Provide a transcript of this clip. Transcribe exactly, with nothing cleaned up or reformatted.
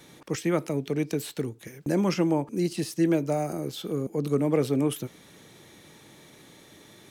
poštivati autoritet struke. Ne možemo ići s time da odgojno-obrazovne ustanove